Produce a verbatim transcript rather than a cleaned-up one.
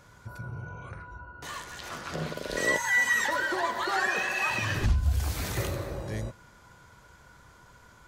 Ding.